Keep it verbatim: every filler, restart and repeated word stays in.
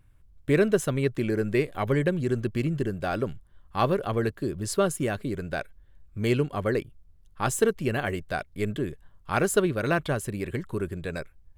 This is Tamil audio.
பிறந்த சமயத்திலிருந்தே அவளிடம் இருந்து பிரிந்திருந்தாலும் அவர் அவளுக்கு விசுவாசியாக இருந்தார், மேலும் அவளை ஹஸ்ரத் என அழைத்தார் என்று அரசவை வரலாற்றாசிரியர்கள் கூறுகின்றனர்.